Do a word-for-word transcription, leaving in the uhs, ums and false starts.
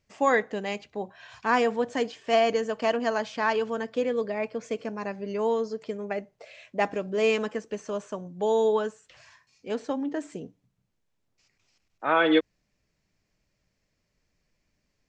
conforto, né, tipo: "Ah, eu vou sair de férias, eu quero relaxar e eu vou naquele lugar que eu sei que é maravilhoso, que não vai dar problema, que as pessoas são boas". Eu sou muito assim. Ah, e eu